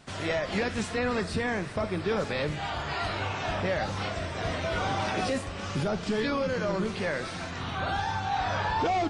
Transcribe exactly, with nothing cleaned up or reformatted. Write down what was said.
Yeah, you have to stand on the chair and fucking do it, babe. Here. It's just do it or don't. Who cares? No!